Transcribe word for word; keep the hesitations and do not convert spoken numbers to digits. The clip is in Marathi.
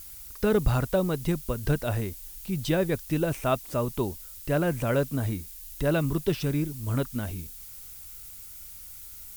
तर भारतामध्ये पद्धत आहे की ज्या व्यक्तीला साप चावतो त्याला जाळत नाही, त्याला मृतशरीर म्हणत नाही.